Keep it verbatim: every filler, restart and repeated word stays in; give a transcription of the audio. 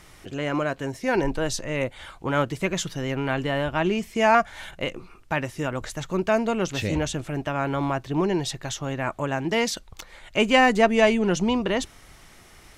le llamó la atención. Entonces, eh, una noticia que sucedía en una aldea de Galicia, eh, parecido a lo que estás contando, los vecinos sí. se enfrentaban a un matrimonio, en ese caso era holandés. Ella ya vio ahí unos mimbres,